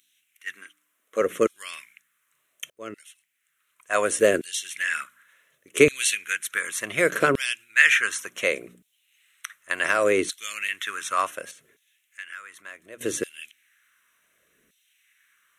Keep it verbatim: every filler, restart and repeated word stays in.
Didn't put a foot wrong. Wonderful. That was then, this is now. The king was in good spirits. And here Conrad measures the king and how he's grown into his office and how he's magnificent.